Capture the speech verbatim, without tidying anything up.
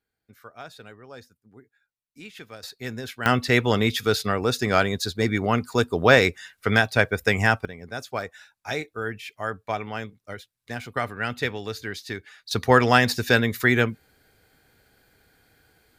And for us, and I realize that we, each of us in this roundtable and each of us in our listening audience is maybe one click away from that type of thing happening. And that's why I urge our bottom line, our National Crawford Roundtable listeners to support Alliance Defending Freedom.